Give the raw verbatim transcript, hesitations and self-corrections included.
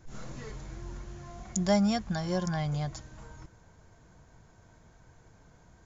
да нет наверное нет